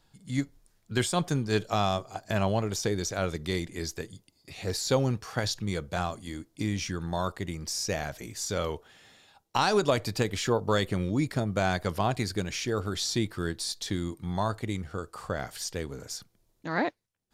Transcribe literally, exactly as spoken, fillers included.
You, there's something that, uh, and I wanted to say this out of the gate, is that has so impressed me about you is your marketing savvy. So I would like to take a short break, and when we come back, Avanti is going to share her secrets to marketing her craft. Stay with us. All right.